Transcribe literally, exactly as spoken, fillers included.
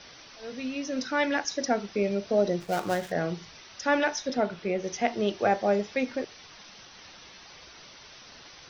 I will be using time-lapse photography and recording throughout my film. Time-lapse photography is a technique whereby the frequent